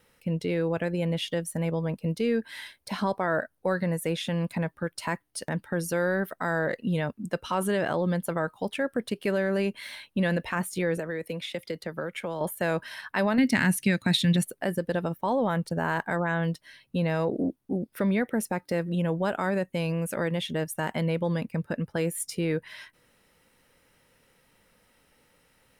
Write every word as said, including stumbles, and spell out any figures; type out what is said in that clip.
can do? What are the initiatives Enablement can do to help our organization kind of protect and preserve our, you know, the positive elements of our culture, particularly, you know, in the past years, everything shifted to virtual. So I wanted to ask you a question just as a bit of a follow-on to that around, you know, from your perspective, you know, what are the things or initiatives that Enablement can put in place to